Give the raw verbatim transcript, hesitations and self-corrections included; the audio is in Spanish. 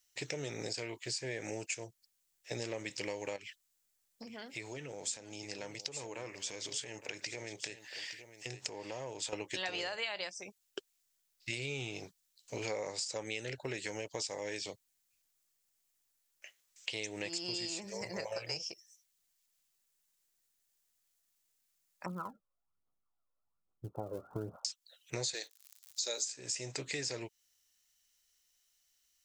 que también es algo que se ve mucho en el ámbito laboral. Ujú. Y bueno, o sea, ni en el ámbito laboral, o sea, eso se ve prácticamente en todo lado, o sea, lo que En la vida tú, diaria, sí. sí, o sea, hasta a mí en el colegio me pasaba eso, que una Sí, exposición en el o algo, colegio. Ajá. no sé, o sea, se- siento que es algo